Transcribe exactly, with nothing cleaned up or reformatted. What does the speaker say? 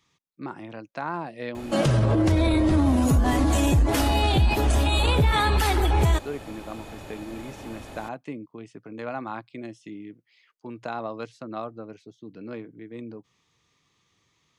Ma in realtà è un quindi avevamo queste lunghissime estati in cui si prendeva la macchina e si puntava o verso nord o verso sud. Noi vivendo